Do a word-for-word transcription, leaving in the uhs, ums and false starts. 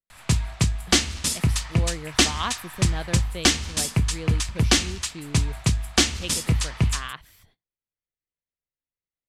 explore your thoughts. It's another thing to like really push you to take a different path.